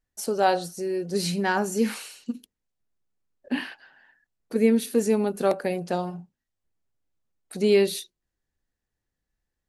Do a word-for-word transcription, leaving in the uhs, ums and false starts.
Saudades de- do ginásio. Podíamos fazer uma troca então. Podias.